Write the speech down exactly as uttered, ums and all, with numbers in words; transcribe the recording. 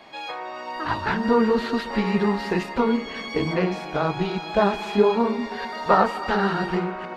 Ahogando los suspiros estoy en esta habitación. Basta de